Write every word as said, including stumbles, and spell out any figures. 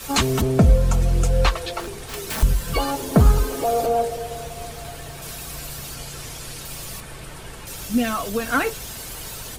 Now, when I